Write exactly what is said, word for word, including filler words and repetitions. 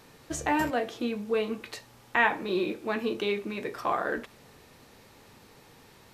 Just add like he winked at me when he gave me the card.